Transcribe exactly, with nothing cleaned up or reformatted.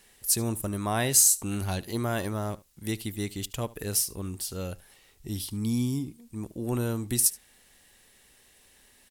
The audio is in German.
Reaktion von den meisten halt immer, immer wirklich, wirklich top ist und äh, ich nie ohne ein bisschen